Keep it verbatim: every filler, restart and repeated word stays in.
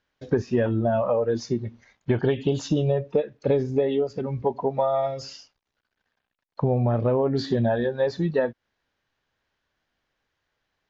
especial a- ahora el cine. Yo creí que el cine te- tres D iba a ser un poco más, como más revolucionario en eso y ya